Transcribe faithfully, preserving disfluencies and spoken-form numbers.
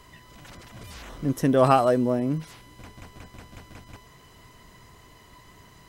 Nintendo Hotline Bling.